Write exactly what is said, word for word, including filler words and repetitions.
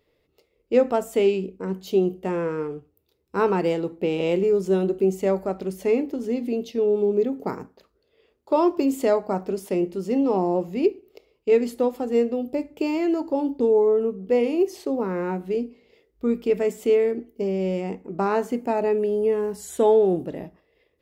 Eu passei a tinta amarelo pele usando o pincel quatrocentos e vinte e um, número quatro. Com o pincel quatrocentos e nove, eu estou fazendo um pequeno contorno bem suave, porque vai ser é, base para a minha sombra.